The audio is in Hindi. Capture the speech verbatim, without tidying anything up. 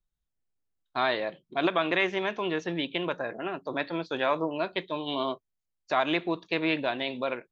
हाँ यार, मतलब अंग्रेजी में तुम जैसे वीकेंड बता रहे हो ना, तो मैं तुम्हें सुझाव दूंगा कि तुम अ, चार्ली पूथ के भी गाने एक बार